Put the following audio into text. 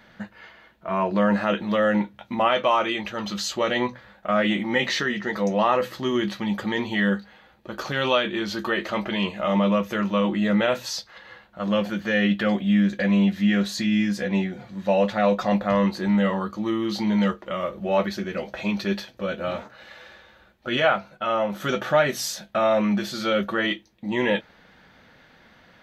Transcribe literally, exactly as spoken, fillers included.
Uh, learn how to learn my body in terms of sweating. Uh, you make sure you drink a lot of fluids when you come in here. But Clearlight is a great company. Um, I love their low E M Fs. I love that they don't use any V O Cs, any volatile compounds in there, or glues, and in their, uh, well, obviously they don't paint it, but, uh, but yeah, um, for the price, um, this is a great unit.